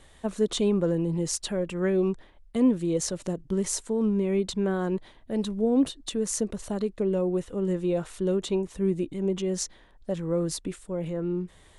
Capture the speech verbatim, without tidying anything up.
of the chamberlain in his turret room, envious of that blissful married man, and warmed to a sympathetic glow with Olivia floating through the images that rose before him.